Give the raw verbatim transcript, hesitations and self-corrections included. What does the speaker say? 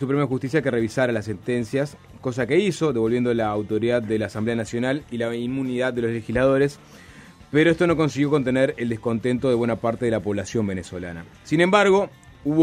Suprema Justicia que revisara las sentencias, cosa que hizo, devolviendo la autoridad de la Asamblea Nacional y la inmunidad de los legisladores, pero esto no consiguió contener el descontento de buena parte de la población venezolana. Sin embargo,